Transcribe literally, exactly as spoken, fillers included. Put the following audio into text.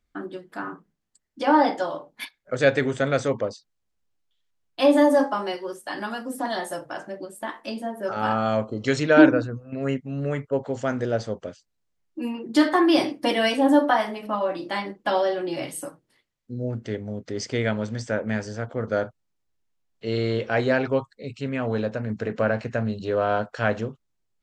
yuca. Lleva de todo. O sea, ¿te gustan las sopas? Esa sopa me gusta, no me gustan las sopas, me gusta esa sopa. Ah, ok. Yo sí, la verdad, soy muy, muy poco fan de las sopas. Mm, Yo también, pero esa sopa es mi favorita en todo el universo. Mute, mute. Es que, digamos, me está, me haces acordar. Eh, hay algo eh, que mi abuela también prepara que también lleva callo.